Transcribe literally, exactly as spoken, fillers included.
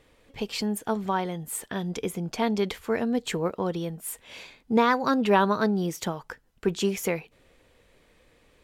depictions of violence and is intended for a mature audience. Now on Drama on Newstalk, producer